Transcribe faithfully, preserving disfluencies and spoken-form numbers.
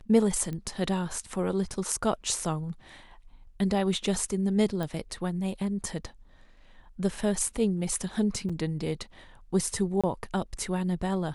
Millicent had asked for a little Scotch song, and I was just in the middle of it when they entered. The first thing Mister Huntingdon did was to walk up to Annabella